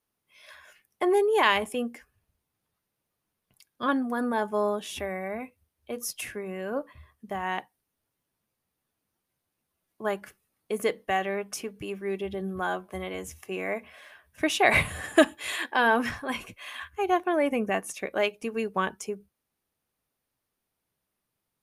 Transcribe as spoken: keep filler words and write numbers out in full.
And then, yeah, I think on one level, sure, it's true that like, is it better to be rooted in love than it is fear? For sure. Um, like, I definitely think that's true. Like, do we want to